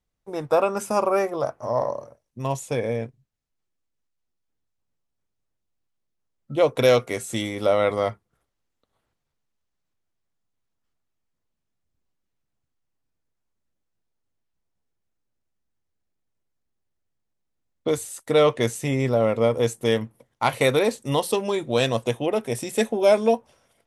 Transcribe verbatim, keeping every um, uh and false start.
Inventaron esa regla. Oh, no sé. Yo creo que sí, la verdad. Pues creo que sí, la verdad. Este, ajedrez no soy muy bueno. Te juro que sí sé jugarlo,